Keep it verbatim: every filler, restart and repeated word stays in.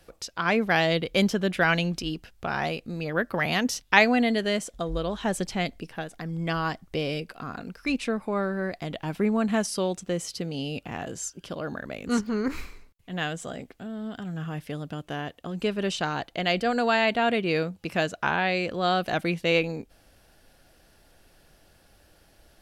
I read Into the Drowning Deep by Mira Grant. I went into this a little hesitant because I'm not big on creature horror, and everyone has sold this to me as killer mermaids. Mm-hmm. And I was like, uh, I don't know how I feel about that. I'll give it a shot. And I don't know why I doubted you, because I love everything